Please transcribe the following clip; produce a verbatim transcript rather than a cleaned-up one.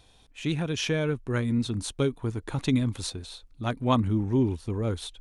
She had a share of brains and spoke with a cutting emphasis, like one who ruled the roast.